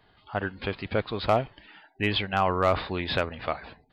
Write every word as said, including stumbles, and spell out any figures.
one hundred fifty pixels high. These are now roughly seventy-five.